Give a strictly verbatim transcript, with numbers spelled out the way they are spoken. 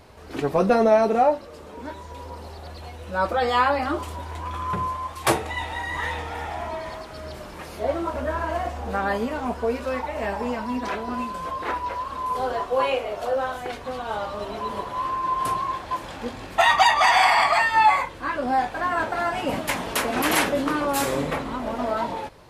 Tafadhali na adra? La otra llave, ¿no? La gallina con los pollitos de qué había, mira, qué bonito. No, después, después van a echar la pollerita. Ah, los de atrás, atrás, día. Que no han firmado. Ah, bueno, vamos.